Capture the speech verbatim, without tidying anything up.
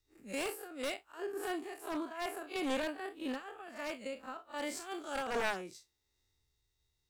देश में अल्पसंख्यक समुदाय सबके निरंतर किनार पर जाइत देखब परेशान करऽ वाला अछि।